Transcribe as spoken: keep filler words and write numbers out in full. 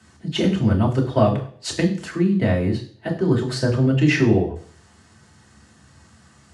The gentlemen of the club spent three days at the little settlement ashore.